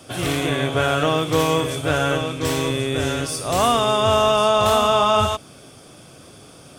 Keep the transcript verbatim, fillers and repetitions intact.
برا گفتن نیست.